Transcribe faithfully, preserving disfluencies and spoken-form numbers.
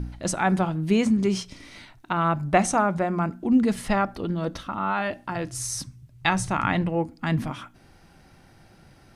Es ist einfach wesentlich äh, besser, wenn man ungefärbt und neutral als erster Eindruck einfach